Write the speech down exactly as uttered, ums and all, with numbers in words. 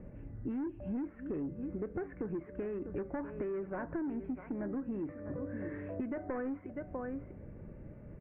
E risquei. Depois que eu risquei, eu cortei exatamente em cima do risco. E depois, e depois